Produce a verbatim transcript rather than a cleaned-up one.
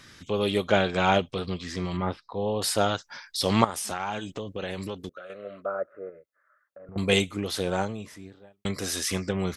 Puedo yo cargar pues muchísimas más cosas, son más altos, por ejemplo, tú caes en un bache en un vehículo sedán y sí realmente se siente muy